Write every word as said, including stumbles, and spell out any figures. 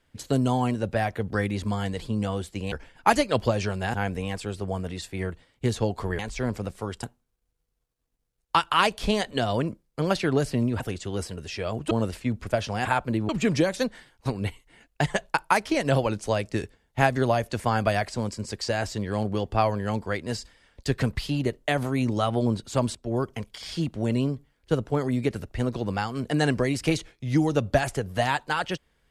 It's the gnawing at the back of Brady's mind that he knows the answer. I take no pleasure in that. Time the answer is the one that he's feared his whole career. Answer, and for the first time, I, I can't know, and unless you're listening, you athletes who listen to the show. It's one of the few professional athletes happen to be Jim Jackson. I can't know what it's like to have your life defined by excellence and success and your own willpower and your own greatness, to compete at every level in some sport and keep winning to the point where you get to the pinnacle of the mountain. And then in Brady's case, you're the best at that, not just